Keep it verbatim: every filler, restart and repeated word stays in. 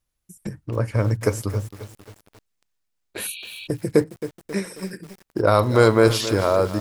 الله كان كسلة. يا عم ماشي عادي.